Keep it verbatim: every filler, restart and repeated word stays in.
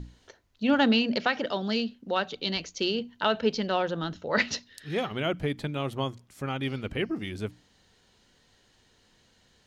You know what I mean? If I could only watch N X T, I would pay ten dollars a month for it. Yeah, I mean, I would pay ten dollars a month for not even the pay-per-views. If